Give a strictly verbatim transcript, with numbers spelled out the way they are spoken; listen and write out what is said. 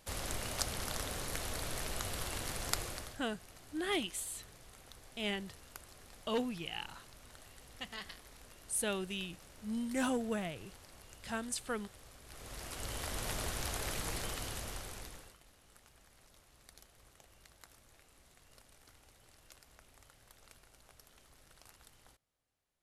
Huh, nice! And, oh yeah. So the no way comes from